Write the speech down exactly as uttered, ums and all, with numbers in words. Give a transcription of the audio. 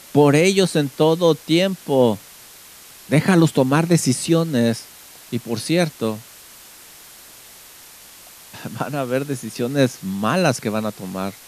por ellos en todo tiempo. Déjalos tomar decisiones. Y por cierto, van a haber decisiones malas que van a tomar.